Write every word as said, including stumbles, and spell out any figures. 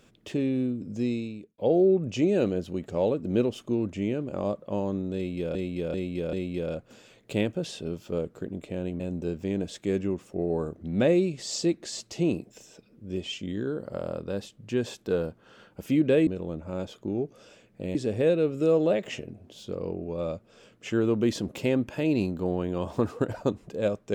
to the old gym, as we call it, the middle school gym out on the uh, the, uh, the, uh, the uh, campus of uh, Crittenden County. And the event is scheduled for May sixteenth this year. Uh, that's just uh, a few days, middle and high school, and he's ahead of the election. So uh, I'm sure there'll be some campaigning going on around out there.